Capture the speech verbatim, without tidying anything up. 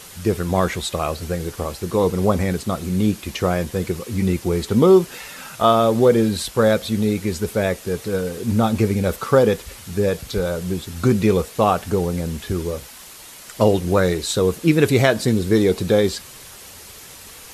different martial styles and things across the globe. On one hand, it's not unique to try and think of unique ways to move. Uh, what is perhaps unique is the fact that uh, not giving enough credit that uh, there's a good deal of thought going into uh, old ways. So if, even if you hadn't seen this video, today's